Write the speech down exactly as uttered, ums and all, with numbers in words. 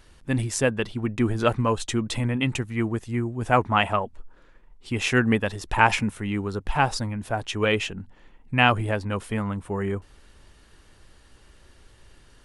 Then he said that he would do his utmost to obtain an interview with you without my help. He assured me that his passion for you was a passing infatuation. Now he has no feeling for you.